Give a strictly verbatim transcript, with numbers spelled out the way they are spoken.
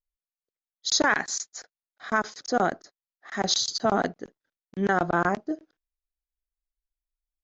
شصت، هفتاد، هشتاد، نود